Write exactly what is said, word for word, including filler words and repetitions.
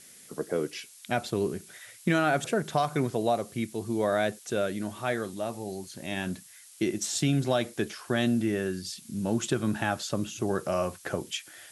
of a coach. Absolutely. You know, I've started talking with a lot of people who are at, uh, you know, higher levels, and it seems like the trend is most of them have some sort of coach.